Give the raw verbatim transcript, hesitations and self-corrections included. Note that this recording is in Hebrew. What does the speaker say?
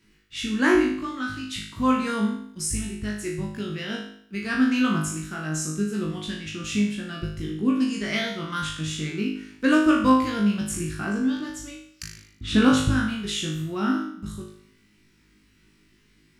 שאולי במקום להחליט שכל יום עושים מדיטציה בוקר וערב, וגם אני לא מצליחה לעשות את זה, למרות שאני שלושים שנה בתרגול, נגיד הערב ממש קשה לי, ולא כל בוקר אני מצליחה, אז אני אומרת לעצמי, שלוש פעמים בשבוע, בחוד...